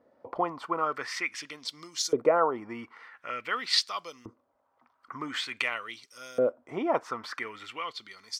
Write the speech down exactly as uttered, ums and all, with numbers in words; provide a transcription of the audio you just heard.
Points win over six against Musa Gary, the uh, very stubborn Musa Gary. Uh, he had some skills as well, to be honest.